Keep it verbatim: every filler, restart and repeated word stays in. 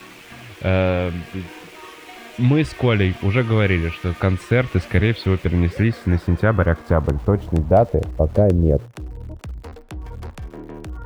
Э, мы с Колей уже говорили, что концерты, скорее всего, перенеслись на сентябрь-октябрь. Точной даты пока нет.